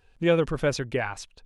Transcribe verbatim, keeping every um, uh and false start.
The other professor gasped.